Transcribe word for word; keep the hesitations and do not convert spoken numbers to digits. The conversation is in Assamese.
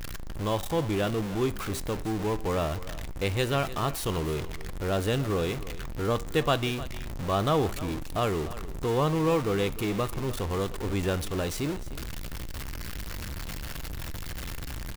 নশ বিৰানব্বৈ খ্ৰীষ্টপূৰ্বৰ পৰা এহেজাৰ আঠ চনলৈ ৰাজেন্দ্ৰই ৰত্তেপাদি, বানাৱসী আৰু তোৱানুৰৰ দৰে কেইবাখনো চহৰত অভিযান চলাইছিল।